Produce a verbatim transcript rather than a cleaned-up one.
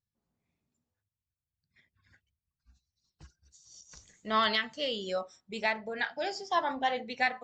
No, neanche io. Bicarbonato. Quello si usava, mi pare, il bicarbonato